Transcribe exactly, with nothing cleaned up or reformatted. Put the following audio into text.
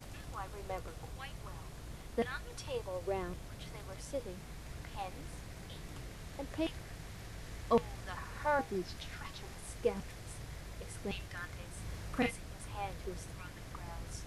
who I remember quite well, that on the table round which they were sitting, pens, ink, and paper. "Oh, the hardened, treacherous scoundrels!" exclaimed Dantes, pressing his hand to his throat and growls.